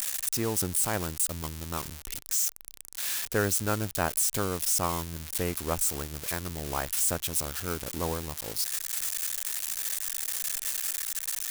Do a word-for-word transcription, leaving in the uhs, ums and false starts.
steals in silence among the mountain peaks. There is none of that stir of song and vague rustling of animal life such as are heard at lower levels.